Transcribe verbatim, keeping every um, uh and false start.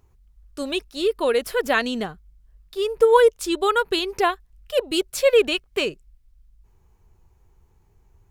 তুমি কি করেছ জানি না, কিন্তু ওই চিবনো পেনটা কি বিচ্ছিরি দেখতে।